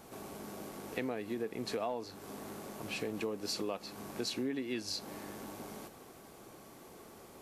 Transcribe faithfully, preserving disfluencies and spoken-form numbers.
Emma, you that into owls, I'm sure you enjoyed this a lot. This really is